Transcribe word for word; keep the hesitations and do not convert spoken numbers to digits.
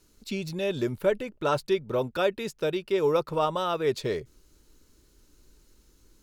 ચીજને lymphatic plastic bronchitis તરીકે ઓળખવામાં આવે છે.